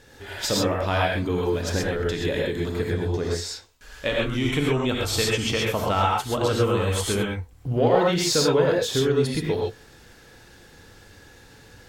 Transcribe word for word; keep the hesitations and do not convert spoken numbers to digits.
somewhere up high I can go with my sniper to get a good look at the whole place. Um, you can roll me a perception check for that. What is everyone else doing? What are these silhouettes? Who are these people?